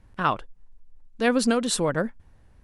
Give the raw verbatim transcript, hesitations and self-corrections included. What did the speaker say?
Out. There was no disorder.